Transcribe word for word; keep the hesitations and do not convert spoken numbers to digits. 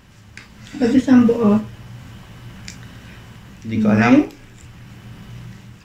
Pati isang buo. Hindi ko alam.